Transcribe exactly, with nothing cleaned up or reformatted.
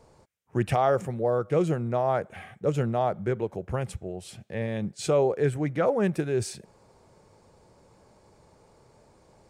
retire from work. Those are not, those are not biblical principles. And so as we go into this